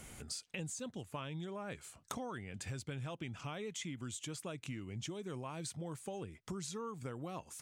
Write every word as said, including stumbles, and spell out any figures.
and simplifying your life. Corient has been helping high achievers just like you enjoy their lives more fully, preserve their wealth,